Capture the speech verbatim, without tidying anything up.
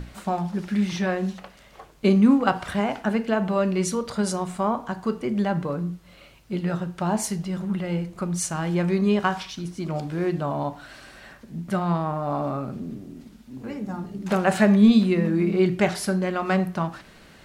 enfant, le plus jeune. Et nous, après, avec la bonne, les autres enfants à côté de la bonne. Et le repas se déroulait comme ça. Il y avait une hiérarchie, si l'on veut, dans, dans, oui, dans... dans la famille et le personnel en même temps.